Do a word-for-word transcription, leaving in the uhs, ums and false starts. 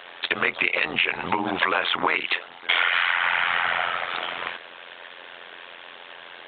to make the engine move less weight.